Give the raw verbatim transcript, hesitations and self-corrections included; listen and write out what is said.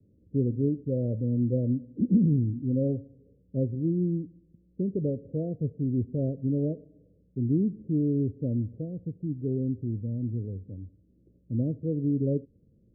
did a great job. And, um, you know, as we think about prophecy, we thought, you know what, we need to, from prophecy, go into evangelism. And that's what we'd like